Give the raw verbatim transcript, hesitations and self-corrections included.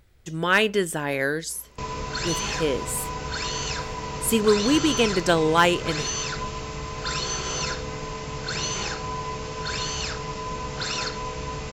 my desires with His. See, when we begin to delight in